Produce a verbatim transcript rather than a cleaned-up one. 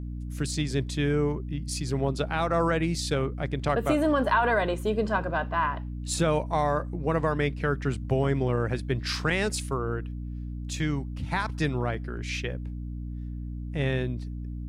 for season two. Season one's out already, so I can talk but about... But season one's out already, so you can talk about that. So our one of our main characters, Boimler, has been transferred to Captain Riker's ship. And